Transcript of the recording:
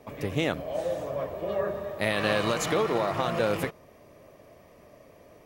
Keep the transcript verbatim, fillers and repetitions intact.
to him. And uh, let's go to our Honda.